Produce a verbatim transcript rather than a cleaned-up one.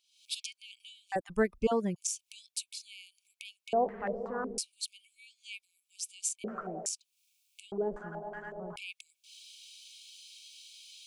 He did not know that the brick buildings built to plan were being built by servants whose manorial labor was thus increased. The lesson on paper.